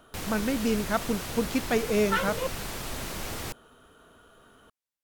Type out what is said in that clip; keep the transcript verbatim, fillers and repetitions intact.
มันไม่บินครับคุณคุณคิดไปเองครับ